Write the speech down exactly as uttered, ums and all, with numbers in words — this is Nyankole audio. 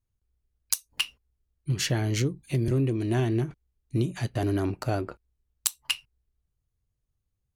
mushanju emirundi munaana ni ataano na mukaaga.